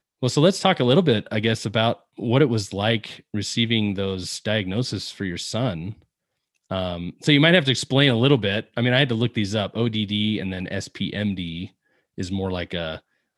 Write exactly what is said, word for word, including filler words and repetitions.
Well, so let's talk a little bit, I guess, about what it was like receiving those diagnoses for your son. Um, so you might have to explain a little bit. I mean, I had to look these up. O D D and then S P M D is more like a